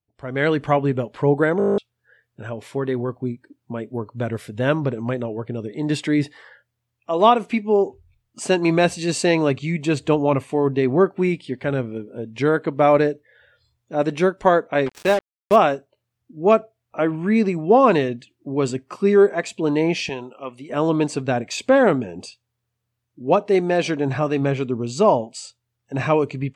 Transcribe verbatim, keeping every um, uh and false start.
primarily probably about programmers and how a four-day work week might work better for them, but it might not work in other industries. A lot of people sent me messages saying, like, you just don't want a four-day work week. You're kind of a, a jerk about it. Uh, the jerk part I accept, but what I really wanted was a clear explanation of the elements of that experiment, what they measured and how they measured the results, and how it could be